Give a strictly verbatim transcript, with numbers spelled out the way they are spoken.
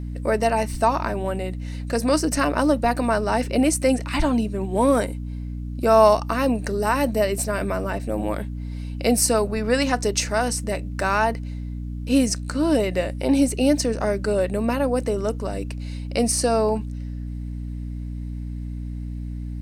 or that I thought I wanted. Because most of the time I look back on my life and it's things I don't even want. Y'all, I'm glad that it's not in my life no more. And so we really have to trust that God is good and his answers are good no matter what they look like. And so